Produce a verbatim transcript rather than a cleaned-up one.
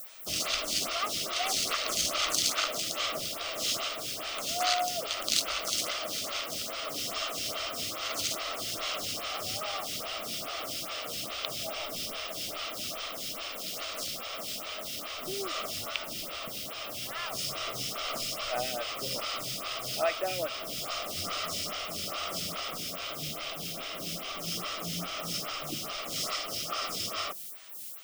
cool. I like that one.